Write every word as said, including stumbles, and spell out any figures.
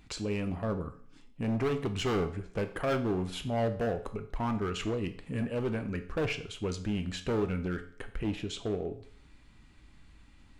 its lay in the harbor, and Drake observed that cargo of small bulk but ponderous weight, and evidently precious, was being stowed in their capacious hold.